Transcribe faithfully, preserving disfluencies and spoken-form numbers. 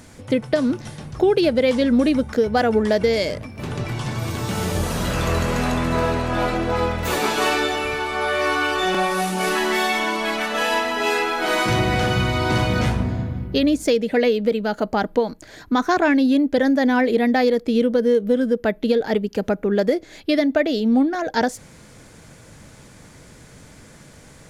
திட்டம் கூடிய விரைவில் முடிவுக்கு வரவுள்ளது. இனி செய்திகளை விரிவாக பார்ப்போம். மகாராணியின் பிறந்த நாள் இரண்டாயிரத்தி இருபது விருது பட்டியல் அறிவிக்கப்பட்டுள்ளது. இதன்படி முன்னாள் அரசு